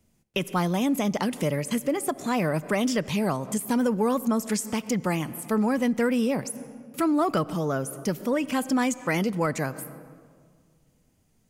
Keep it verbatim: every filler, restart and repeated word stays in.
It's why Lands' End Outfitters has been a supplier of branded apparel to some of the world's most respected brands for more than thirty years. From logo polos to fully customized branded wardrobes.